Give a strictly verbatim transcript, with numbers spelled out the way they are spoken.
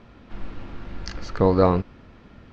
Scroll down.